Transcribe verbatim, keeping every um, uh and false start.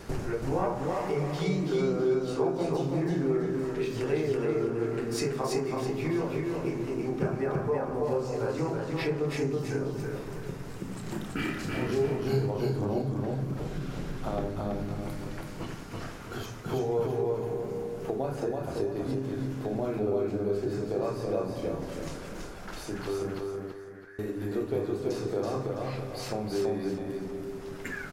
le bois et qui, qui, euh, qui continue, le, je dirais, euh, ces travaux d'écriture et, et nous permet encore de nombreuses évasions chez notre chez notre Bonjour, bonjour, bonjour tout le monde. Euh, euh, pour, pour, pour moi, ça a été dit, pour moi, le Bosque et cetera, c'est l'art différent. Les auteurs de Bosque et cetera sont des